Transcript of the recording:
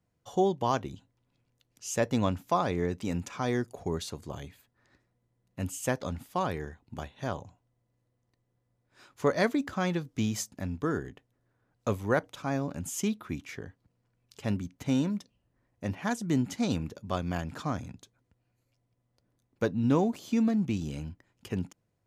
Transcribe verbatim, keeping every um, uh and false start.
whole body, setting on fire the entire course of life, and set on fire by hell. For every kind of beast and bird, of reptile and sea creature, can be tamed and has been tamed by mankind. But no human being can